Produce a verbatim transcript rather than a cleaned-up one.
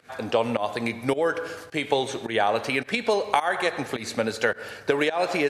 and done nothing, ignored people's reality. And people are getting fleeced, Minister. The reality is